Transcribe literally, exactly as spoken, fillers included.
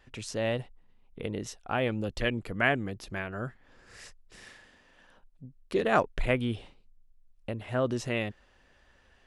Hector said, in his I am the Ten Commandments manner. Get out, Peggy, and held his hand.